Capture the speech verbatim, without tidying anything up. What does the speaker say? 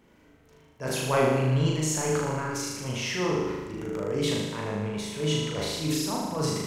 That's why we need a psychoanalysis to ensure the preparation and administration to achieve some positive